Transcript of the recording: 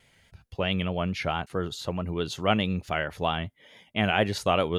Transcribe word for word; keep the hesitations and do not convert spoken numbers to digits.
playing in a one shot for someone who was running Firefly. And I just thought it